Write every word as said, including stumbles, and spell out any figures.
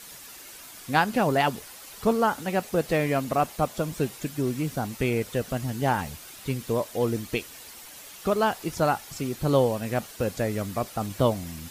งานเข้าแล้วคนละนะครับเปิดใจยอมรับทัพช้างศึกชุดยูยี่สิบสามปีเจอปัญหาใหญ่จริงตัวโอลิมปิกคนละอิสระศรีทะโลนะครับเปิดใจยอมรับตามตรง